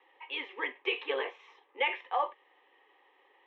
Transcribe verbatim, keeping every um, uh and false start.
is ridiculous. Next up